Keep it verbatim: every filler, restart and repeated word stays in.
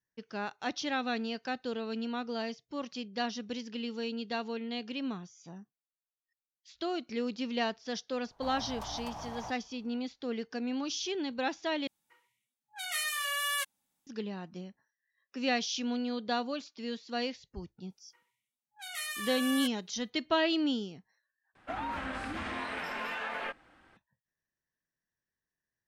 очарование которого не могла испортить даже брезгливая недовольная гримаса. Стоит ли удивляться, что расположившиеся за соседними столиками мужчины бросали взгляды к вящему неудовольствию своих спутниц? «Да нет же, ты пойми!»